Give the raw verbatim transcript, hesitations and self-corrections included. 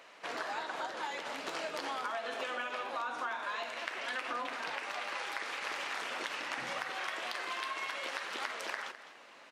All right, let's get a round of applause for our eye center program.